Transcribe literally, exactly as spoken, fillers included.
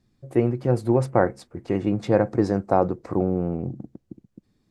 Tendo que as duas partes, porque a gente era apresentado por um,